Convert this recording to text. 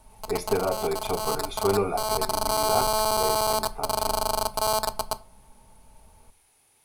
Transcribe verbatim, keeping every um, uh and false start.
Este dato echó por el suelo la credibilidad de esta instancia.